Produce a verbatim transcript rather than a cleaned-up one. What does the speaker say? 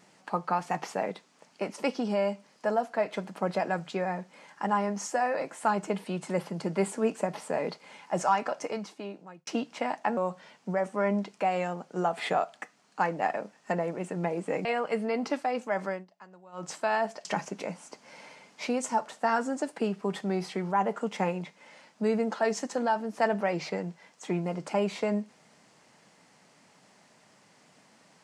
podcast episode. It's Vicky here, the love coach of the Project Love Duo, and I am so excited for you to listen to this week's episode as I got to interview my teacher and Reverend Gail Loveshock. I know, her name is amazing. Gail is an interfaith reverend and the world's first strategist. She has helped thousands of people to move through radical change, moving closer to love and celebration through meditation,